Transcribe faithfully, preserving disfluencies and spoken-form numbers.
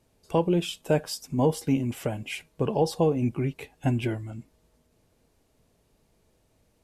Published text mostly in French, but also in Greek and German.